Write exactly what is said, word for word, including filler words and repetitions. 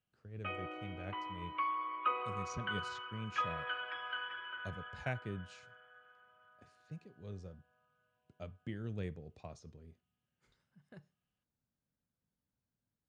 creative, they came back to me and they sent me a screenshot of a package. I think it was a a beer label, possibly.